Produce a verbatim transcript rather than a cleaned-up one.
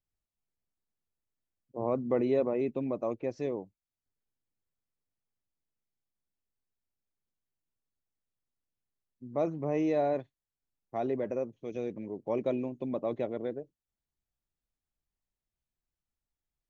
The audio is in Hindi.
बहुत बढ़िया भाई। तुम बताओ कैसे हो। बस भाई यार, खाली बैठा था तो सोचा कि तुमको कॉल कर लूं। तुम बताओ क्या कर रहे थे।